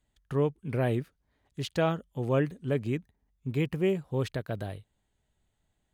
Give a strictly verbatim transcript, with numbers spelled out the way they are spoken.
ᱴᱚᱯ drive star world ᱞᱟᱹᱜᱤᱫ gateway host ᱟᱠᱟᱫᱟᱭ ᱾